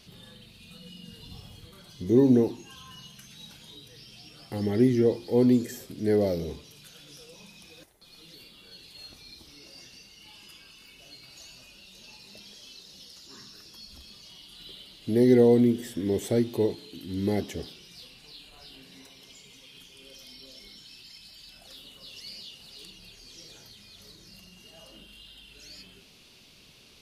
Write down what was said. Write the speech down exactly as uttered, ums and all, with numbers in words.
Bruno amarillo Onix nevado. Negro Onix mosaico macho.